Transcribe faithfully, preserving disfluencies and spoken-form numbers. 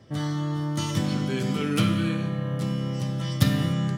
Je vais me lever